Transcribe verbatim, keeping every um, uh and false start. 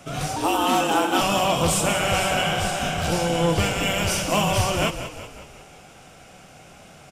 حالا حسین خوبه